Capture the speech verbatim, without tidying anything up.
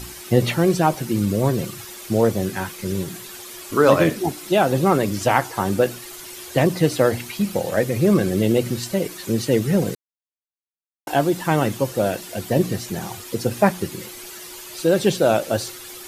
And it turns out to be morning more than afternoon. Really? Like, yeah, there's not an exact time, but dentists are people, right? They're human and they make mistakes. And you say, really? Every time I book a, a dentist now, it's affected me. So that's just a, a